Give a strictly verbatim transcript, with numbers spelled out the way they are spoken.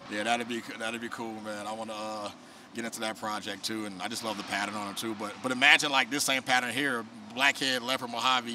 Yeah, that'd be that'd be cool, man. I want to uh, get into that project too, and I just love the pattern on it too. But but imagine like this same pattern here, blackhead leopard Mojave.